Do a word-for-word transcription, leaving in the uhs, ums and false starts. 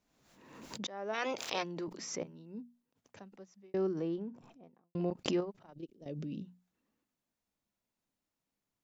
Jalan Endut Senin, Compassvale Link, and Ang Mo Kio Public Library.